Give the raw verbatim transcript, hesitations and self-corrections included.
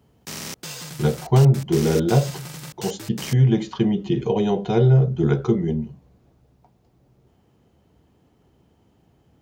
La pointe de la Latte constitue l'extrémité orientale de la commune.